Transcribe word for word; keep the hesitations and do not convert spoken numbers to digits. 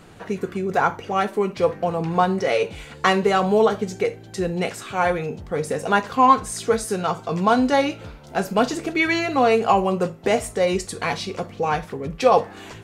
for people that apply for a job on a Monday, and they are more likely to get to the next hiring process. And I can't stress enough, a Monday, as much as it can be really annoying, are one of the best days to actually apply for a job.